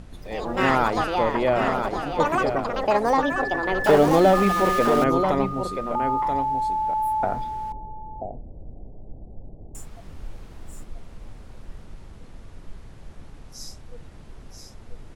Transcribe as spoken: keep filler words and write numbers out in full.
Una historia, historia. Pero no la vi porque no me gustan. Pero no la vi porque no me gustan los músicos. No me gustan los músicos.